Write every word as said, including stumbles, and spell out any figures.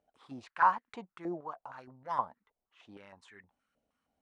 He's got to do what I want, she answered.